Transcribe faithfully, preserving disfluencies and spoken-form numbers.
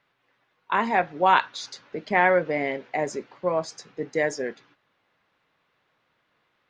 I have watched the caravan as it crossed the desert.